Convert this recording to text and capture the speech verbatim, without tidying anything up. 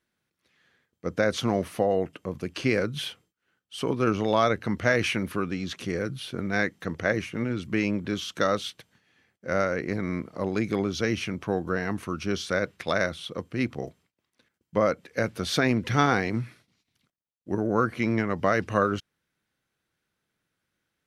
But that's no fault of the kids. So there's a lot of compassion for these kids, and that compassion is being discussed uh, in a legalization program for just that class of people. But at the same time, we're working in a bipartisan